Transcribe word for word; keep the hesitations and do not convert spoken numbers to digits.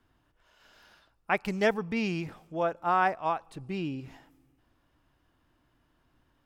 I can never be what I ought to be